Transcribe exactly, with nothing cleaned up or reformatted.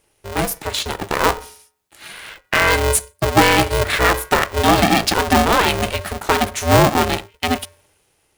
most passionate about. And where you have that knowledge underlying, it can kind of draw on it in a